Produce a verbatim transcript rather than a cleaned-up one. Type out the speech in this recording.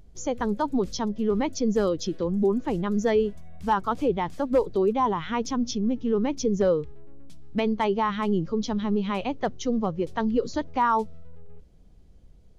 Xe tăng tốc một trăm ki lô mét trên giờ chỉ tốn bốn phẩy năm giây, và có thể đạt tốc độ tối đa là hai trăm chín mươi ki lô mét trên giờ. Bentayga hai không hai hai S tập trung vào việc tăng hiệu suất cao,